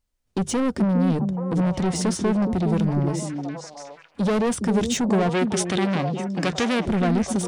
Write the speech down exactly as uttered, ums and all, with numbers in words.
И тело каменеет, внутри все словно перевернулось. Я резко верчу головой по сторонам, готовая провалиться